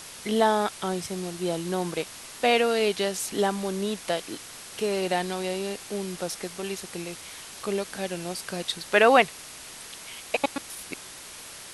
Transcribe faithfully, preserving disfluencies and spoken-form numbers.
La, ay, se me olvida el nombre, pero ella es la monita l- que era novia de un basquetbolista que le colocaron los cachos. Pero bueno,